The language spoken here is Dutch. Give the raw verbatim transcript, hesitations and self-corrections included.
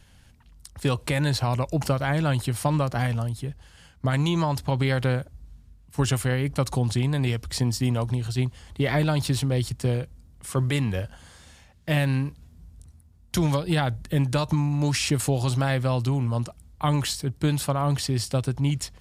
veel kennis hadden op dat eilandje, van dat eilandje. Maar niemand probeerde, voor zover ik dat kon zien, en die heb ik sindsdien ook niet gezien, die eilandjes een beetje te verbinden. En toen, ja, en dat moest je volgens mij wel doen. Want angst, het punt van angst is dat het niet